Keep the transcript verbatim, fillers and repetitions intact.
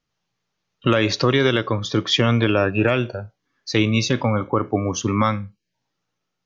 La historia de la construcción de la Giralda se inicia con el cuerpo musulmán.